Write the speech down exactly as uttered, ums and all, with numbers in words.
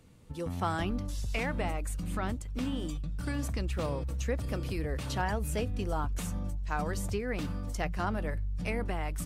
You'll find airbags, front knee, cruise control, trip computer, child safety locks, power steering, tachometer, airbags,